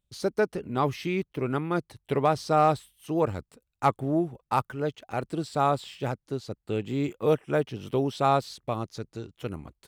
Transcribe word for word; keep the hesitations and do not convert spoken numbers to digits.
ستتھ ،نوَ ترُنمتھ، تُرٛواہ ساس ژور ہتھ اکۄہُ، اکھ لچھ ارتٔرہ ساس شے ہتھ تہٕ ستتأجی، أٹھ لچھ زٕتووُہ ساس پانژھ ہتھ تہٕ ژُنمتھ۔